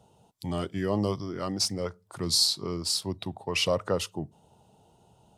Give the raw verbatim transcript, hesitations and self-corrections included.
Na i onda ja mislim da kroz, svu tu košarkašku